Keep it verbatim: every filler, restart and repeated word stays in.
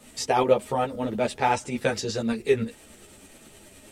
Stout up front, one of the best pass defenses in the in